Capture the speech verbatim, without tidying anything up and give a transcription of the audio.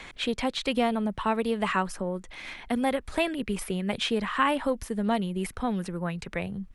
She touched again on the poverty of the household, and let it plainly be seen that she had high hopes of the money these poems were going to bring.